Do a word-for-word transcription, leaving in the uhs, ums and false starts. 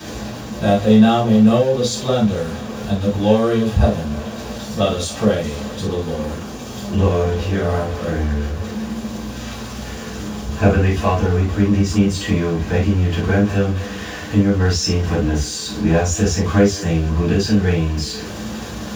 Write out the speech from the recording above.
that they now may know the splendor and the glory of heaven, let us pray to the Lord. Lord, hear our prayer. Heavenly Father, we bring these needs to you, begging you to grant them in your mercy and goodness. We ask this in Christ's name, who lives and reigns